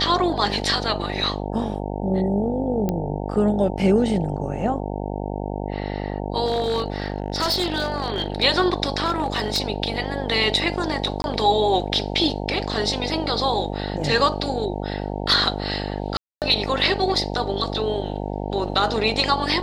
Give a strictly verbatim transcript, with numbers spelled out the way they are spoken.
타로만에 찾아봐요. 오, 그런 걸 배우시는 거예요? 어, 사실은 예전부터 타로 관심 있긴 했는데 최근에 조금 더 깊이 있게 관심이 생겨서 네. 제가 또 갑자기 이걸 해보고 싶다, 뭔가 좀 뭐 나도 리딩 한번 해보고